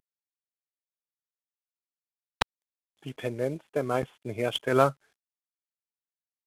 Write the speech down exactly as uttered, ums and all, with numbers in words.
Die Tendenz der meisten Hersteller